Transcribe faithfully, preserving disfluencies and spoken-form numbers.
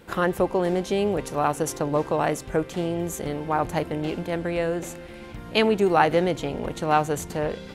confocal imaging, which allows us to localize proteins in wild-type and mutant embryos. And we do live imaging, which allows us to